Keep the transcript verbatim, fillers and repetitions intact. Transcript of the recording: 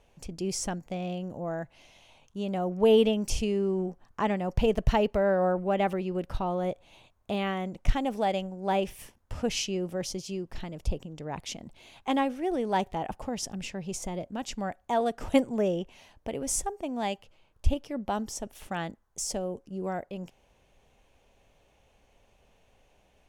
to do something, or, you know, waiting to, I don't know, pay the piper or whatever you would call it, and kind of letting life push you versus you kind of taking direction. And I really like that. Of course, I'm sure he said it much more eloquently, but it was something like, take your bumps up front so you are in